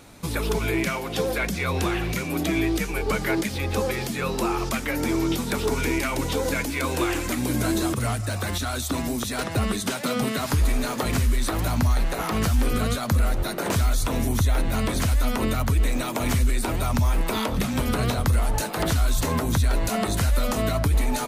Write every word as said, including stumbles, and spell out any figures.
В школе я учился делать, мы мутили темы, пока ты сидел без дела. Пока ты учился в школе, я учился делать. Так мы братья, брата, так жаль снова взята. Без брата, будто бы ты на войне без автомата. Так мы братья, брата, так жаль снова взята. Без брата, будто бы ты на войне без автомата. Так мы братья, брата, так жаль снова взята. Без брата, будто бы ты на